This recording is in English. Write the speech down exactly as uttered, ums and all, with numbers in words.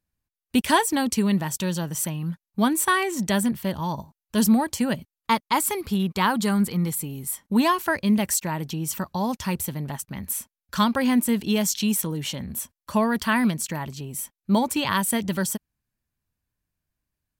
Because no two investors are the same, one size doesn't fit all. There's more to it. At S and P Dow Jones Indices, we offer index strategies for all types of investments, comprehensive E S G solutions, core retirement strategies, multi-asset diversification.